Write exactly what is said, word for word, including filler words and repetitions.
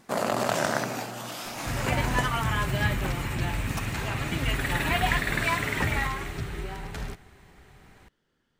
sekarang olahraga itu nggak nggak penting ya sekarang.